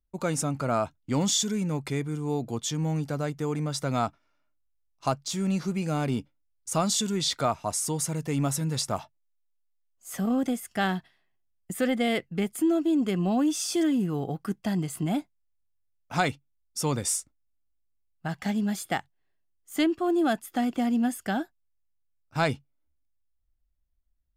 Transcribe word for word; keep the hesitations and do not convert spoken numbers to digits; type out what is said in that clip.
東海さんからよんしゅるいのケーブルをご注文いただいておりましたが、発注に不備があり、さんしゅるいしか発送されていませんでした。そうですか。それで別の便でもういっしゅるいを送ったんですね。はい、そうです。わかりました。先方には伝えてありますか？はい。